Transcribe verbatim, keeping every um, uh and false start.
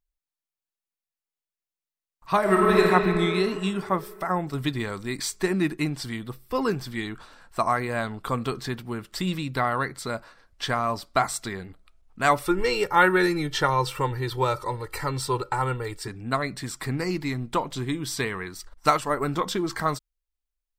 Hi everybody and Happy New Year. You have found the video, the extended interview, the full interview that I um, conducted with T V director Charles Bastian. Now for me, I really knew Charles from his work on the cancelled animated nineties Canadian Doctor Who series. That's right, when Doctor Who was cancelled